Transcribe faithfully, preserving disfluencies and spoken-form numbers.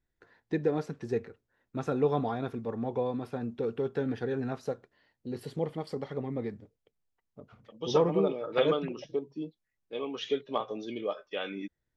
تبدا مثلا تذاكر مثلا لغه معينه في البرمجه، مثلا ت- تقعد تعمل مشاريع لنفسك. الاستثمار في نفسك ده حاجه مهمه جدا. طب بص يا محمد، وبرده انا دايما حاجات تانية. مشكلتي دايما مشكلتي مع تنظيم الوقت يعني.